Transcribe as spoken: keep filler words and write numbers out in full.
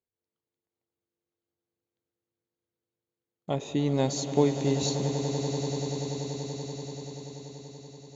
афина спой песню